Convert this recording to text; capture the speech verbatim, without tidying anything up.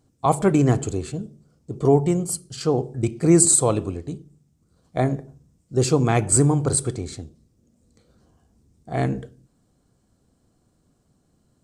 After denaturation, the proteins show decreased solubility and they show maximum precipitation. And